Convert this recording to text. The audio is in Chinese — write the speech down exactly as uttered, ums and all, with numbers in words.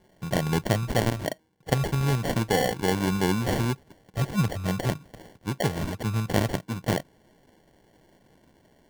那么参加了三通院区的罗云罗医师来跟我们谈谈看，如果我们今天家长遇到